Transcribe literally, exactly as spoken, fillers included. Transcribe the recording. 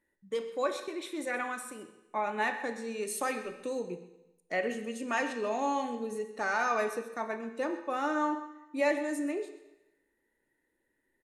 Depois que eles fizeram assim, ó, na época de só YouTube, eram os vídeos mais longos e tal, aí você ficava ali um tempão, e às vezes nem